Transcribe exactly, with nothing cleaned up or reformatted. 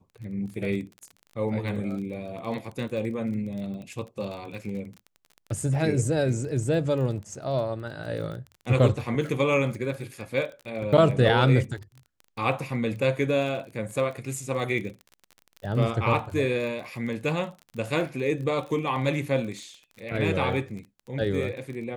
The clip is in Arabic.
كان في العيد، اول ما كان ايوه. ال- اول ما حطينا تقريبا شطه على الاكل جامد. بس انت حاسس ازاي ازاي ازاي فالورانت اه ما... ايوه انا كنت افتكرت. حملت فالورانت كده في الخفاء، آه، افتكرت اللي يا هو عم ايه، افتكرت. قعدت حملتها كده، كانت سبعة، كانت لسه سبعة جيجا. يا عم افتكرت فقعدت خلاص. آه، حملتها، دخلت لقيت بقى كله عمال يفلش، يعني انا ايوه ايوه تعبتني، قمت ايوه. قافل اللعبه